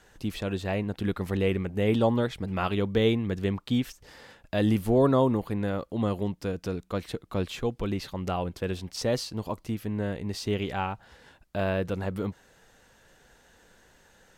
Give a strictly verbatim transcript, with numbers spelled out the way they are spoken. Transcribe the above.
zouden zijn natuurlijk een verleden met Nederlanders, met Mario Been, met Wim Kieft. Uh, Livorno, nog in, uh, om en rond het uh, Calciopoli-schandaal in tweeduizend zes, nog actief in, uh, in de Serie A. Uh, dan hebben we een